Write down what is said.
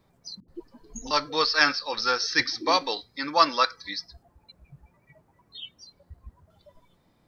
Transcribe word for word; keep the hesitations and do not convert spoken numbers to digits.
Lock both ends of the sixth bubble in one lock twist.